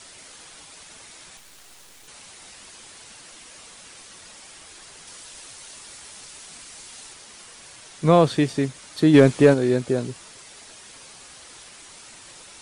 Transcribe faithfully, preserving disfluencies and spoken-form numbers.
No, sí, sí, sí, yo entiendo, yo entiendo.